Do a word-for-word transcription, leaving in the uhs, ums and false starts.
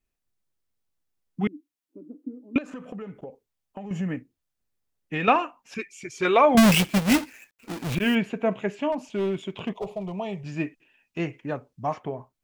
Oui, c'est-à-dire qu'on laisse le problème, quoi, en résumé. Et là, c'est c'est- c'est là où je t'ai dit, j'ai eu cette impression, ce, ce truc au fond de moi, il me disait, hé, regarde, barre-toi.